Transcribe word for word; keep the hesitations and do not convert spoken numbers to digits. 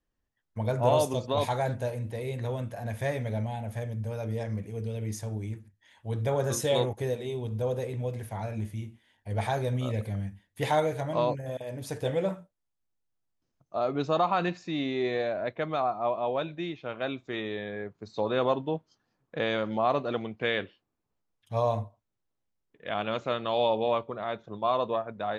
مجال اه دراستك وحاجه، بالظبط. انت انت ايه اللي هو انت، انا فاهم يا جماعه، انا فاهم الدواء ده بيعمل ايه والدواء ده بيسوي ايه، والدواء ده سعره بالظبط. كده ليه، والدواء ده ايه المواد الفعاله اللي فيه. هيبقى حاجه جميله. كمان في حاجه اه كمان آه، نفسك تعملها؟ آه، بصراحة نفسي أكمل. أو- أو والدي شغال في في السعودية برضه، آه، معرض ألومونتال. اه. يعني مثلا هو بابا يكون قاعد في المعرض، واحد